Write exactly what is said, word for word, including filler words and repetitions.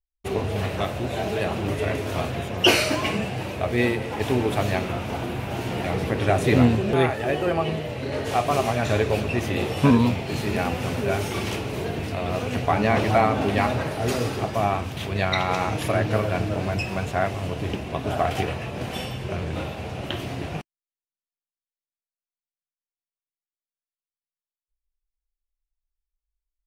sangat bagus itu yang menurut saya bagus. Tapi itu urusan yang yang federasi lah. Hmm. Nah, ya itu memang apa namanya dari kompetisi, hmm. dari kompetisinya mudah-mudahan uh, depannya kita punya apa punya striker dan pemain-pemain sayap yang lebih bagus lagi.